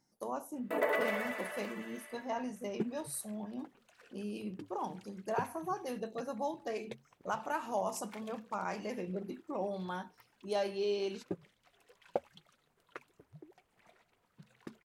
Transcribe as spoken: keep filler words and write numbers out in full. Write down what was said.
Estou assim, plena, estou feliz que eu realizei o meu sonho e pronto, graças a Deus. Depois eu voltei lá para a roça para o meu pai, levei meu diploma, e aí eles